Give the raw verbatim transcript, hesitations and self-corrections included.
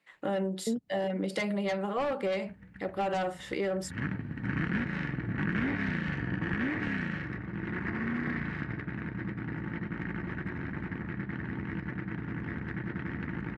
Und mhm. ähm, ich denke nicht einfach, oh, okay, ich habe gerade auf ihrem